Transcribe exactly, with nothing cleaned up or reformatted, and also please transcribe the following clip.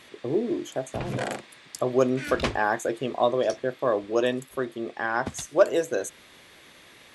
Ooh, check that out. A wooden freaking axe. I came all the way up here for a wooden freaking axe. What is this?